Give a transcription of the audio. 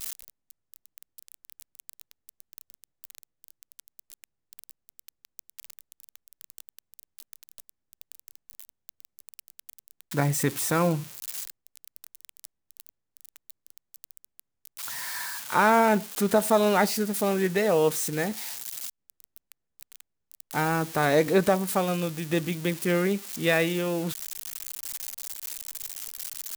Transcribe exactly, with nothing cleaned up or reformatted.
Da recepção? Ah, tu tá falando, acho que tu tá falando de The Office, né? Ah, tá. É, eu tava falando de The Big Bang Theory e aí eu